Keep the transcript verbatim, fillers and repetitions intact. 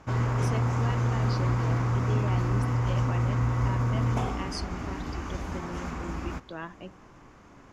Cette fois, l'Algérien, idéaliste et honnête, a permis à son parti d'obtenir une victoire